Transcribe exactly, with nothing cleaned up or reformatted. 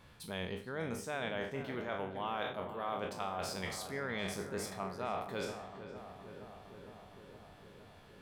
Man, if you're in the Senate, I think you would have a lot of gravitas and experience if this comes up, because